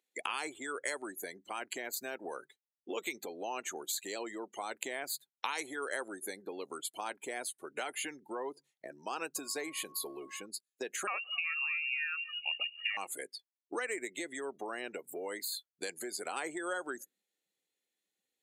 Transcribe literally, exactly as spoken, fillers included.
I Hear Everything Podcast Network. Looking to launch or scale your podcast? I Hear Everything delivers podcast production, growth, and monetization solutions that try profit. Ready to give your brand a voice? Then visit I Hear Everything.